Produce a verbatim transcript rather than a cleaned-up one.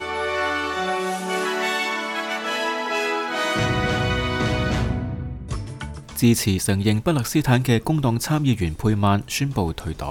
支持承認巴勒斯坦嘅工黨參議員佩曼宣布退黨。